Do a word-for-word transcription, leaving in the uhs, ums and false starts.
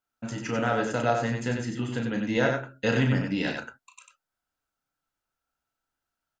garrantzitsuena bezala zaintzen zituzten mendiak, herri mendiak.